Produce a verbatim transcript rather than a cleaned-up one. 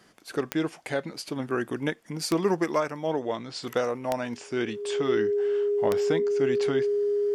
It's got a beautiful cabinet, still in very good nick, and this is a little bit later model one. This is about a nineteen thirty-two, I think, thirty-two.